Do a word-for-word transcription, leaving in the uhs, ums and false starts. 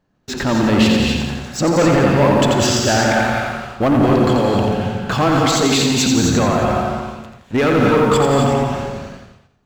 This combination, somebody had brought to stack one book called Conversations with God, the other book called